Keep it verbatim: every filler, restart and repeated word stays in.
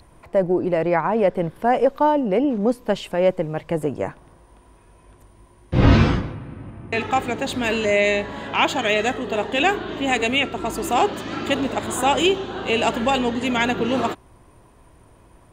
يحتاجوا إلى رعاية فائقة للمستشفيات المركزية. القافلة تشمل عشر عيادات متنقلة فيها جميع التخصصات، خدمة أخصائي، الأطباء الموجودين معنا كلهم